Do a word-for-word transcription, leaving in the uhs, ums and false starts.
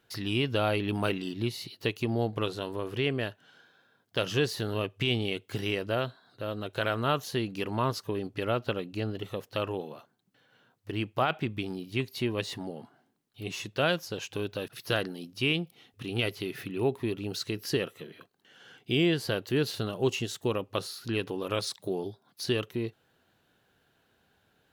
шли, да, или молились. И таким образом во время торжественного пения кредо, да, на коронации германского императора Генриха второго при папе Бенедикте восьмом. И считается, что это официальный день принятия филиоквии Римской церковью. И, соответственно, очень скоро последовал раскол церкви.